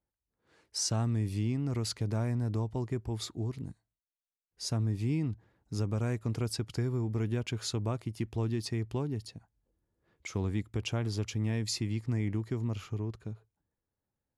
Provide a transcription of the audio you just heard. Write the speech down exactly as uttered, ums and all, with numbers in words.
Саме він розкидає недопалки повз урни. Саме він забирає контрацептиви у бродячих собак, і ті плодяться і плодяться. Чоловік-печаль зачиняє всі вікна і люки в маршрутках.